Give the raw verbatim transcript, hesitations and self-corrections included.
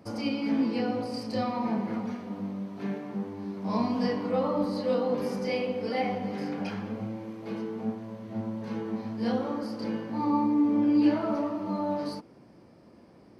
In your stone, on the crossroads, take left, lost on your horse.